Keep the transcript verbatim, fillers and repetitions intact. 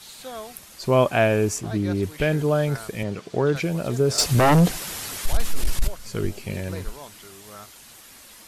as well as the bend length and origin of this bend, so we can